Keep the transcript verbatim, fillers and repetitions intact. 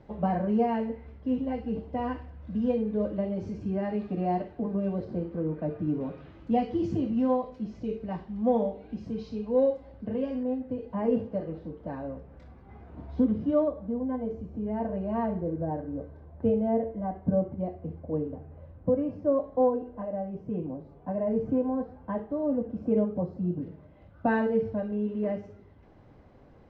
barrial, que es la que está viendo la necesidad de crear un nuevo centro educativo. Y aquí se vio y se plasmó y se llegó realmente a este resultado. Surgió de una necesidad real del barrio, tener la propia escuela. Por eso hoy agradecemos, agradecemos a todos los que hicieron posible, padres, familias,